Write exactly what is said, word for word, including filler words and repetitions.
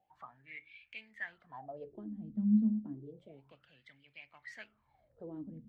防禦經濟同埋貿易關係當中扮演住極其重要嘅角色。佢話佢哋